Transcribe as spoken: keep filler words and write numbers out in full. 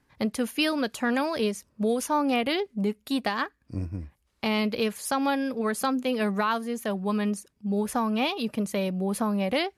And to feel maternal is 모성애를 느끼다. Mm-hmm. And if someone or something arouses a woman's 모성애, you can say 모성애를